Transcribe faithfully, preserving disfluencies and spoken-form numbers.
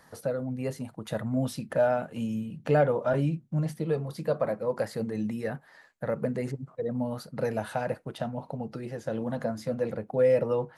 estar un día sin escuchar música y claro, hay un estilo de música para cada ocasión del día. De repente dicen que queremos relajar, escuchamos como tú dices alguna canción del recuerdo